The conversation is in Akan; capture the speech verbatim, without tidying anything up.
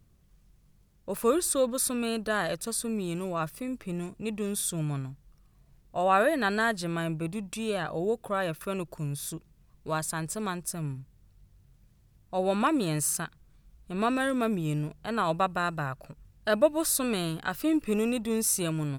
Oforisuo bosome da a ɛtɔ so mmienu wɔ afempinu ne dunson mu no, ɔwaree Nana Agyeman Bedudue a ɔwɔ kuro a yɛfrɛ no Kunsu wɔ Asantemantam mu. Ɔwɔ mma mmiɛnsa, mmabarima mmienu ɛna ɔbabaa baako. Ɛbɔ bosome afempinu ne dunsia mu no,